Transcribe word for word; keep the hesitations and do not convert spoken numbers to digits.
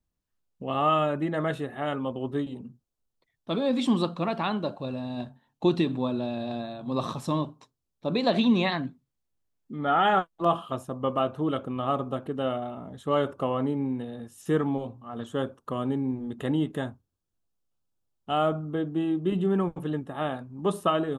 وادينا ماشي الحال مضغوطين. طب ايه مفيش مذكرات عندك ولا كتب ولا ملخصات؟ طب ايه لغيني يعني. معايا ملخص ببعتهولك النهارده كده، شوية قوانين سيرمو على شوية قوانين ميكانيكا. آه، ب- ب- بيجي منهم في الامتحان، بص عليهم.